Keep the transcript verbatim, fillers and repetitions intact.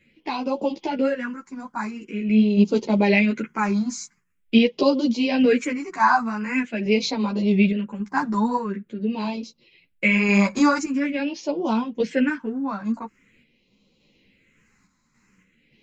Ligado ao computador. Eu lembro que meu pai, ele foi trabalhar em outro país e todo dia à noite ele ligava, né? Fazia chamada de vídeo no computador e tudo mais. É, e hoje em dia já no celular, você na rua, em